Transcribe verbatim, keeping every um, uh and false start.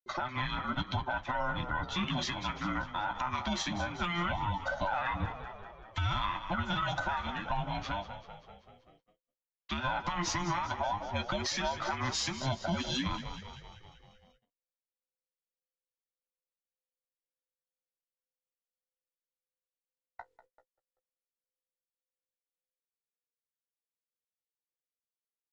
看电影的动画片里边最流行的是啊，大家都喜欢的啊，我们在这看的这高中生。对啊，但是现在的话，我更喜欢看那星露谷一了。